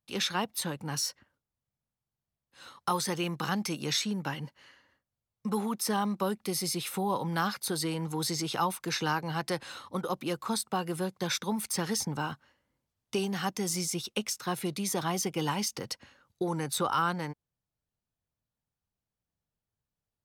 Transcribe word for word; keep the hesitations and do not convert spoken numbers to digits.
ihr Schreibzeug nass. Außerdem brannte ihr Schienbein. Behutsam beugte sie sich vor, um nachzusehen, wo sie sich aufgeschlagen hatte und ob ihr kostbar gewirkter Strumpf zerrissen war. Den hatte sie sich extra für diese Reise geleistet, ohne zu ahnen,